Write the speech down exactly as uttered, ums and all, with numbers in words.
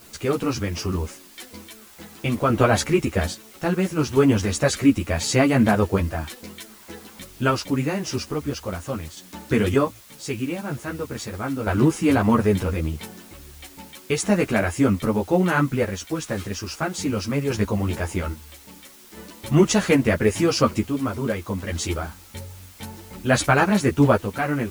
que otros ven su luz. En cuanto a las críticas, tal vez los dueños de estas críticas se hayan dado cuenta. La oscuridad en sus propios corazones, pero yo, seguiré avanzando preservando la luz y el amor dentro de mí. Esta declaración provocó una amplia respuesta entre sus fans y los medios de comunicación. Mucha gente apreció su actitud madura y comprensiva. Las palabras de Tuba tocaron el